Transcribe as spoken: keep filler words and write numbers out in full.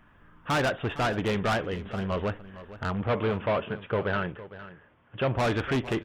Hyde actually started the game brightly in Sonny Mosley, and we're probably unfortunate to go behind. John Paul is a free kick